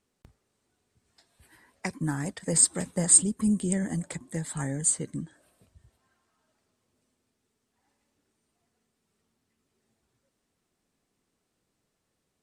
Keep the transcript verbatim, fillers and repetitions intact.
At night they spread their sleeping gear and kept their fires hidden.